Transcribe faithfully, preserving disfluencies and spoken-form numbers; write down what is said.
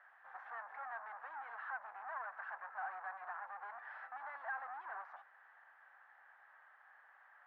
بسام كان من بين الحاضرين وتحدث أيضا إلى عدد من الإعلاميين والصحفيين.